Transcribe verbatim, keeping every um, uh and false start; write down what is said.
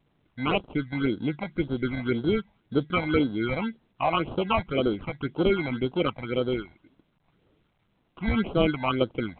North degree முப்பத்தி எட்டு degree வெப்பநிலை உயரம். ஆனால் செவ்வாய்க்கிழமை சற்று குறையும் என்று கூறப்படுகிறது. குயின்ஸ்லாந்து மாநிலத்தில்